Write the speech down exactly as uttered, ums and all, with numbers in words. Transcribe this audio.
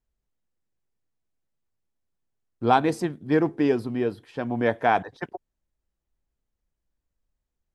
Lá nesse ver o peso mesmo, que chama o mercado. É tipo,